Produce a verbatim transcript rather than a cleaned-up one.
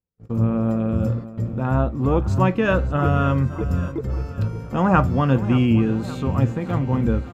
But that looks like it. Um, I only have one of these, so I think I'm going to